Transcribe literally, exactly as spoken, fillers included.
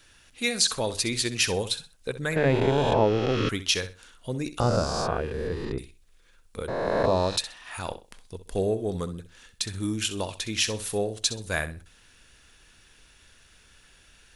He has qualities, in short, that may make him a preacher on the other side, but God help the poor woman to whose lot he shall fall till then.